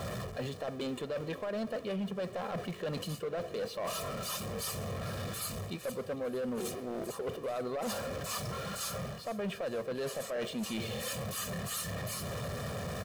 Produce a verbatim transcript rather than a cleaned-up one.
agitar bem aqui o W D quarenta e a gente vai estar tá aplicando aqui em toda a peça, ó. E acabou tá molhando o, o outro lado lá. Só pra gente fazer, ó, fazer essa parte aqui.